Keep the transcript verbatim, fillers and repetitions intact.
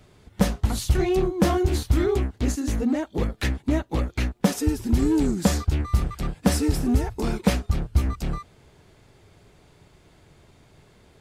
A stream runs through. This is the network. Network. This is the news. This is the network.